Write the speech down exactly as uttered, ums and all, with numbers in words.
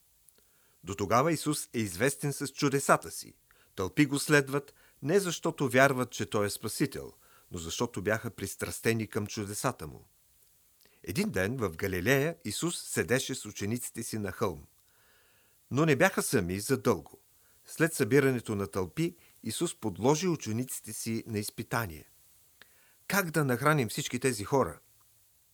До тогава Исус е известен с чудесата си. Тълпи го следват не защото вярват, че Той е Спасител, но защото бяха пристрастени към чудесата му. Един ден в Галилея Исус седеше с учениците си на хълм. Но не бяха сами задълго. След събирането на тълпи, Исус подложи учениците си на изпитание. Как да нахраним всички тези хора?